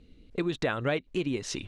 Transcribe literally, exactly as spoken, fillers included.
It was downright idiocy.